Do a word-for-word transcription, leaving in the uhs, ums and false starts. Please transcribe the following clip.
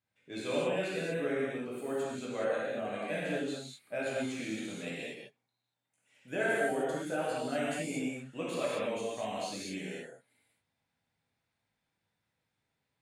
is only as integrated with the fortunes of our economic engines as we choose to make it. Therefore, two thousand nineteen looks like a most promising year.